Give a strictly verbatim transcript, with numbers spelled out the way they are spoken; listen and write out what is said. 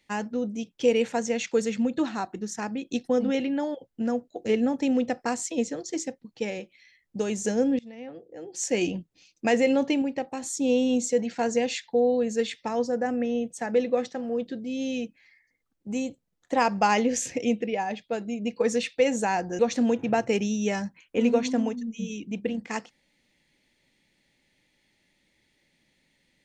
de querer fazer as coisas muito rápido, sabe? E quando ele não, não, ele não tem muita paciência, eu não sei se é porque é dois anos, né? Eu, eu não sei. Mas ele não tem muita paciência de fazer as coisas pausadamente, sabe? Ele gosta muito de, de trabalhos, entre aspas, de, de coisas pesadas. Ele gosta muito de bateria, ele gosta muito Hum. de, de brincar